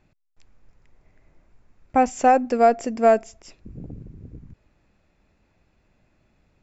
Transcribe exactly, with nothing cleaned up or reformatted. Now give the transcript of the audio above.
пассат двадцать двадцать